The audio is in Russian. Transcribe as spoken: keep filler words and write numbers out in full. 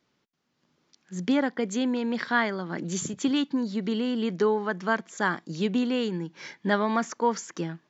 Сбер Академия Михайлова, десятилетний юбилей Ледового дворца, юбилейный, Новомосковске.